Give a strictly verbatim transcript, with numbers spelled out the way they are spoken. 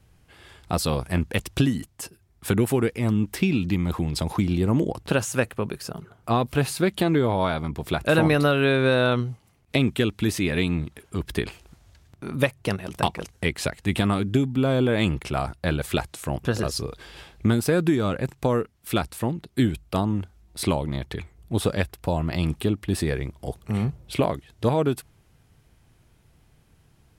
Alltså en, ett plit. För då får du en till dimension som skiljer dem åt. Pressväck på byxan. Ja, pressväck kan du ju ha även på flat front. Eller menar du... Eh... Enkel plissering upp till. Väcken helt enkelt. Ja, exakt. Du kan ha dubbla eller enkla eller flat front. Precis. Alltså. Men säg att du gör ett par flat front utan slag ner till. Och så ett par med enkel plissering och mm. slag. Då har du ett